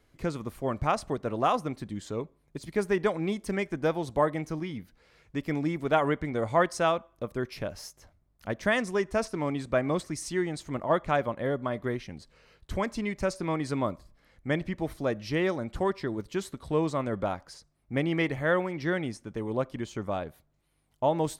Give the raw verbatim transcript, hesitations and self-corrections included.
because of the foreign passport that allows them to do so. It's because they don't need to make the devil's bargain to leave. They can leave without ripping their hearts out of their chest. I translate testimonies by mostly Syrians from an archive on Arab migrations. twenty new testimonies a month. Many people fled jail and torture with just the clothes on their backs. Many made harrowing journeys that they were lucky to survive. Almost